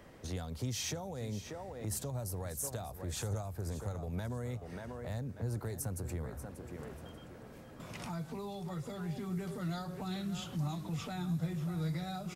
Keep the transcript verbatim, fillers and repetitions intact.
Young. He's showing he still has the right stuff. He showed off his incredible memory and has a great sense of humor. I flew over thirty-two different airplanes when Uncle Sam paid for the gas.